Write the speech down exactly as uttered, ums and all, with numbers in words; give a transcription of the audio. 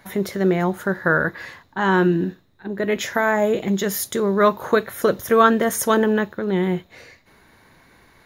into the mail for her. Um, I'm going to try and just do a real quick flip through on this one. I'm not going to